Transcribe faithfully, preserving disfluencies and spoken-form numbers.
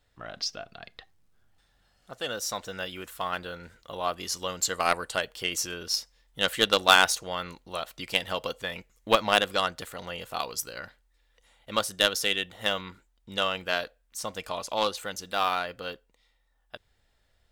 comrades that night. I think that's something that you would find in a lot of these lone survivor type cases. You know, if you're the last one left, you can't help but think, what might have gone differently if I was there? It must have devastated him knowing that something caused all his friends to die, but